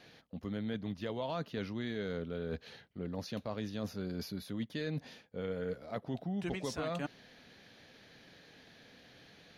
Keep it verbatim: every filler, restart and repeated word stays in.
On peut même mettre donc Diawara qui a joué euh, le, l'ancien Parisien ce, ce, ce week-end. Euh, Akwoku, pourquoi pas. Hein.